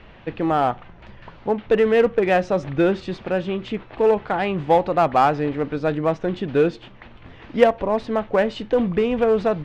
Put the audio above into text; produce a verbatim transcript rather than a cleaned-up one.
Aqui uma... Vamos primeiro pegar essas dusts pra gente colocar em volta da base. A gente vai precisar de bastante dust. E a próxima quest também vai usar